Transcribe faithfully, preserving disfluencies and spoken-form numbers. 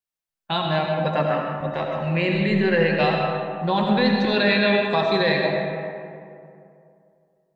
हाँ मैं आपको बताता हूँ बताता हूँ मेनली जो रहेगा, नॉनवेज जो रहेगा वो काफी रहेगा।